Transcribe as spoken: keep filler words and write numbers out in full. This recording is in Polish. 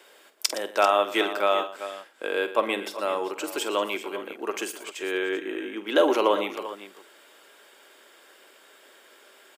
ta wielka, pamiętna uroczystość, ale o niej powiem, uroczystość, jubileusz, ale o niej